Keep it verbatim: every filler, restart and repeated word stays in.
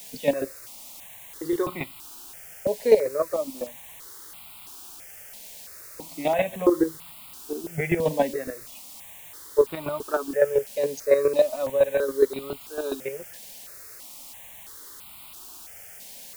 the channel. Is it okay? Okay, no problem. Okay, I upload video on my channel. Okay, no problem. You can send our videos uh, link.